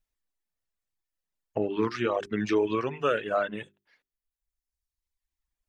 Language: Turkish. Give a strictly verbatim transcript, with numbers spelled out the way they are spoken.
Olur, yardımcı olurum da yani